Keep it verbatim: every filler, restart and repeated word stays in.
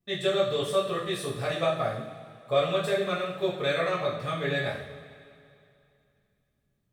ନିଜର ଦୋଷ ତ୍ରୁଟି ସୁଧାରିବା ପାଇଁ କର୍ମଚାରୀମାନଙ୍କୁ ପ୍ରେରଣା ମଧ୍ୟ ମିଳେ ନାହିଁ।